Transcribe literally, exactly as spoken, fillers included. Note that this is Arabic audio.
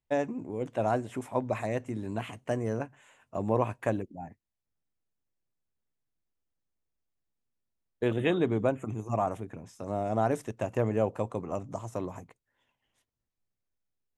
وقلت انا عايز اشوف حب حياتي اللي الناحيه التانيه ده، اما اروح اتكلم معاه. الغل بيبان في الهزار على فكره، بس انا انا عرفت انت هتعمل ايه وكوكب الارض ده حصل له حاجه.